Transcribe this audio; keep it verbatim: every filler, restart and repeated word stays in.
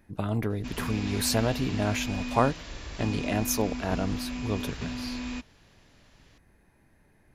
boundary between Yosemite National Park and the Ansel Adams Wilderness.